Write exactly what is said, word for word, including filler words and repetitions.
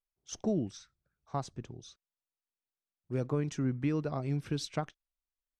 schools, hospitals. We are going to rebuild our infrastructure